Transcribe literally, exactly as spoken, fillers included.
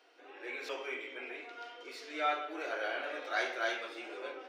लेकिन सौ पेटी मिल रही, इसलिए आज पूरे हरियाणा में त्राही त्राही मची हुई है।